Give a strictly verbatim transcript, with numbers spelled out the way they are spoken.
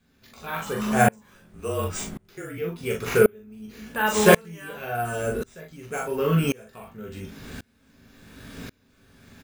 classic at the karaoke episode in the Babylonia. Seki, uh, the Seki's Babylonia Talk Noji.